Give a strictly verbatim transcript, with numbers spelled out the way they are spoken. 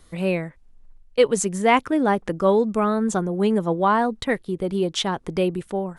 her hair. It was exactly like the gold bronze on the wing of a wild turkey that he had shot the day before.